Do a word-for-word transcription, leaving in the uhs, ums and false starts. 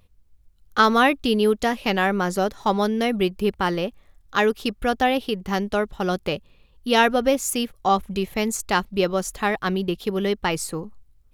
আমাৰ তিনিওটা সেনাৰ মাজত সমন্বয় বৃদ্ধি পালে আৰু ক্ষীপ্ৰতাৰে সিদ্ধান্তৰ ফলতে ইয়াৰ বাবে চিফ অৱ ডিফেন্স ষ্টাফ ব্যৱস্থাৰ আমি দেখিবলৈ পাইছো।